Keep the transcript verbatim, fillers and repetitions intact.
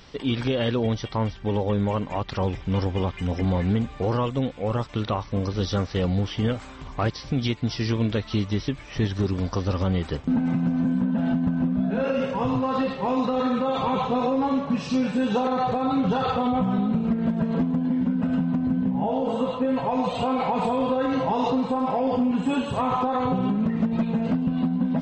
İlgi əli onca tanış bola qoymagan Atıraulik Nurbulat Nuğmanmin Oral'dың Orak tilde akın kızı Jansaya Musini Aytыстың жетінші жұбында кездесіп сөз көргін қыздырған еді. Ey Allah деп алдарында ақтағынан күш көрсе жаратқанын жақтамасын. Ауыздықпен алысқан асаудай, алтынсан алтынды сөз ақтаралым.